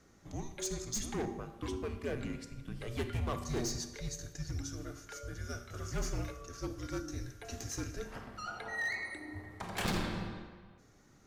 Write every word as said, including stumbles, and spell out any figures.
Λοιπόν, ξέχασε. Στόμα, τόσο παλικάρι έχεις την γειτονιά. Γιατί με αυτό. Εσείς ποιοι είστε, τι δημοσιογράφοι, εφημερίδα, ραδιόφωνο και αυτά που κρατάτε τι είναι. Και τι θέλετε.